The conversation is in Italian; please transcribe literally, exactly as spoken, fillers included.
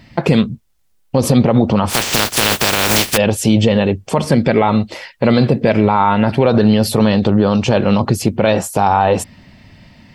Che ho sempre avuto una fascinazione per diversi generi, forse per la, veramente per la natura del mio strumento, il violoncello, no? Che si presta a